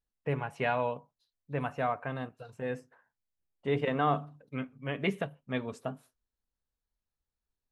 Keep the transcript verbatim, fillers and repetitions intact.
demasiado, demasiado bacana. Entonces yo dije, no, me, me- listo, me gusta.